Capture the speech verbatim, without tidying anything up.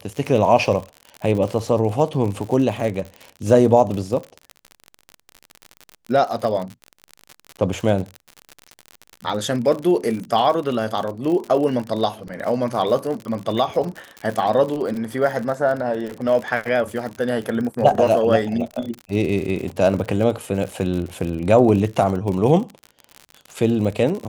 تفتكر العشرة هيبقى تصرفاتهم في كل حاجة زي بعض بالظبط؟ لا طبعا، طب اشمعنى؟ علشان برضو التعرض اللي هيتعرض له اول ما نطلعهم، يعني اول ما نطلعهم ما نطلعهم هيتعرضوا ان في واحد مثلا هيقنعوا بحاجه وفي واحد تاني هيكلمه في لا موضوع لا فهو لا هيميل لا فيه. ايه ايه ايه انت، انا بكلمك في في ال- في الجو اللي انت عاملهم لهم في المكان.